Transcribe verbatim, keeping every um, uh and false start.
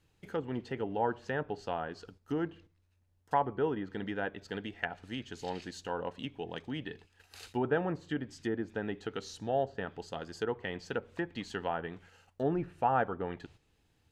Because when you take a large sample size, a good probability is going to be that it's going to be half of each as long as they start off equal like we did. But then what students did is then they took a small sample size. They said, okay, instead of fifty surviving, only five are going to